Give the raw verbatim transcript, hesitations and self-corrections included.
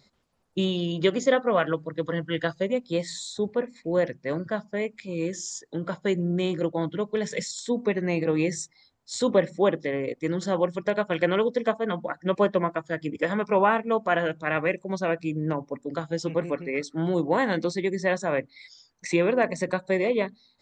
Y yo quisiera probarlo porque, por ejemplo, el café de aquí es súper fuerte. Un café que es un café negro. Cuando tú lo cuelas es súper negro y es súper fuerte. Tiene un sabor fuerte al café. El que no le gusta el café no, pu- no puede tomar café aquí. Dice, déjame probarlo para, para ver cómo sabe aquí. No, porque un café es súper fuerte y es muy bueno. Entonces yo quisiera saber si es verdad que ese café de allá